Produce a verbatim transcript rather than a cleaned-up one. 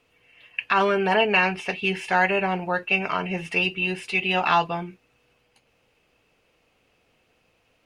Allen then announced that he started on working on his debut studio album.